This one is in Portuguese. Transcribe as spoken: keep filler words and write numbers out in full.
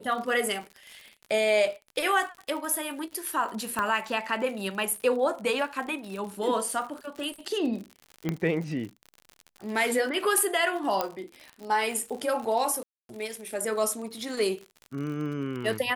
Então, por exemplo, é, eu, eu gostaria muito de falar que é academia, mas eu odeio academia. Eu vou só porque eu tenho que ir. Entendi. Mas eu nem considero um hobby. Mas o que eu gosto mesmo de fazer, eu gosto muito de ler. Hum. Eu tenho